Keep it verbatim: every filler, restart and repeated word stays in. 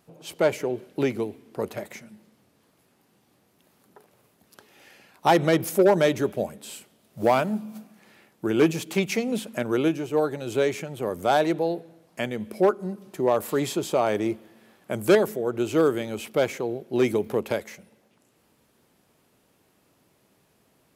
special legal protection. I've made four major points. One, religious teachings and religious organizations are valuable and important to our free society and therefore deserving of special legal protection.